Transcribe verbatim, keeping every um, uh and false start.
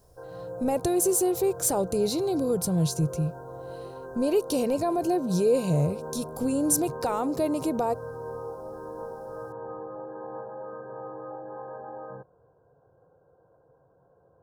मैं तो इसे सिर्फ एक साउथ एशियन नेबरहुड समझती थी। मेरे कहने का मतलब ये है कि क्वींस में काम करने के बाद